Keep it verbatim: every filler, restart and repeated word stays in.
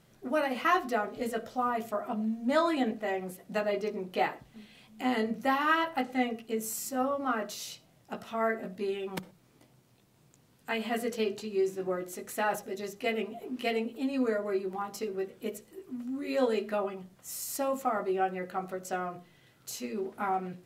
What I have done is apply for a million things that I didn't get. And that, I think, is so much a part of being, I hesitate to use the word success, but just getting getting anywhere where you want to. With it's really going so far beyond your comfort zone to um,